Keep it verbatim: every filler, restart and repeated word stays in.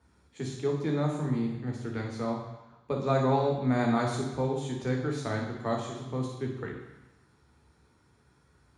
She's guilty enough for me, Mister Denzil. But like all men, I suppose you take her side because she's supposed to be pretty.